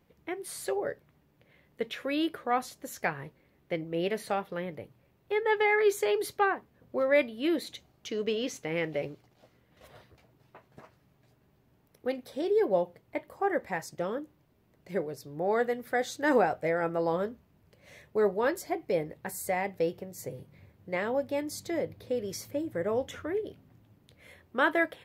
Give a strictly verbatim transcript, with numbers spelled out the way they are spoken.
and soared. The tree crossed the sky, then made a soft landing in the very same spot where it used to be standing. When Katy awoke at quarter past dawn, there was more than fresh snow out there on the lawn. Where once had been a sad vacancy, now again stood Katy's favorite old tree. Mother